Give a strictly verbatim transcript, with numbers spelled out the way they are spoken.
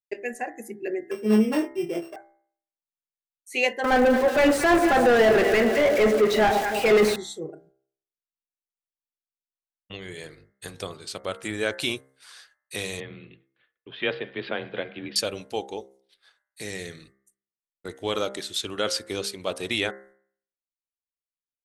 de pensar que simplemente es un animal y ya está. Sigue tomando un poco el sol cuando de repente escucha que le susurra. Muy bien. Entonces, a partir de aquí, eh, Lucía se empieza a intranquilizar un poco. Eh, recuerda que su celular se quedó sin batería.